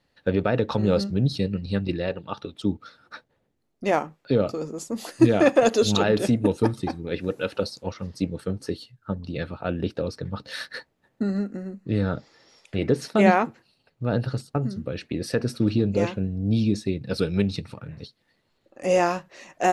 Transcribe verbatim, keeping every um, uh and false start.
Weil wir beide kommen ja aus Mhm. München und hier haben die Läden um acht Uhr zu. Ja, Ja, so ist es. ja, Das mal stimmt, ja. sieben Uhr fünfzig sogar. Ich wurde öfters auch schon sieben Uhr fünfzig, haben die einfach alle Lichter ausgemacht. Mhm, mhm. Ja, nee, das fand ich, Ja, war interessant zum mhm. Beispiel. Das hättest du hier in Ja. Deutschland nie gesehen. Also in München vor allem nicht. Ja,